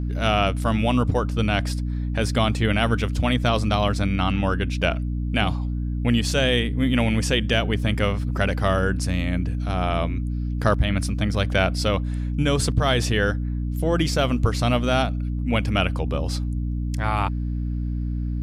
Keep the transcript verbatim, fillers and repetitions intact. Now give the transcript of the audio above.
uh, from one report to the next, has gone to an average of twenty thousand dollars in non-mortgage debt. Now, when you say, you know, when we say debt, we think of credit cards and um, car payments and things like that. So no surprise here, forty-seven percent of that went to medical bills. Ah.